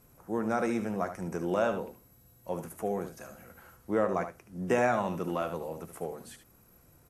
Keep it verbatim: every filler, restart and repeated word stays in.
We're not even like in the level of the forest down here. We are like down the level of the forest.